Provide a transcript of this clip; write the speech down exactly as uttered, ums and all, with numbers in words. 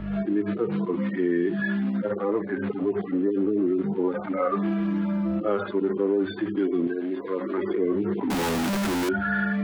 porque era claro que estamos viviendo un gobernar sobre todo el sitio donde hemos trabajado como